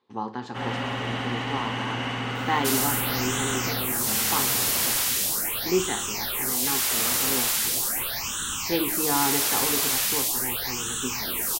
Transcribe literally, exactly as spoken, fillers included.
valtansa koskettamaton vaaraa. Päinvastoin hänen tekemänsä paikallisesti lisäsivät hänen nauttimansa luottamusta. Sen sijaan, että olisivat tuottaneet hänelle vihollisia.